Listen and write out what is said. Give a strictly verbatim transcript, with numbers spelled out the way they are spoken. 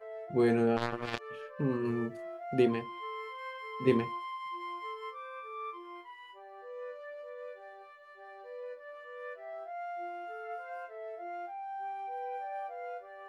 Bueno, a ver, mm, dime, dime.